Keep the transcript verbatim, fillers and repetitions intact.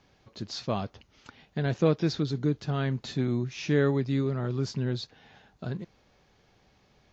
Tzfat. And I thought this was a good time to share with you and our listeners an